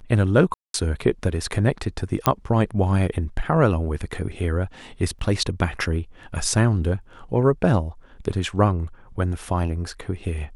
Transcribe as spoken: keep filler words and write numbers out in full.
In a local circuit that is connected to the upright wire in parallel with the coherer is placed a battery, a sounder, or a bell that is rung when the filings cohere.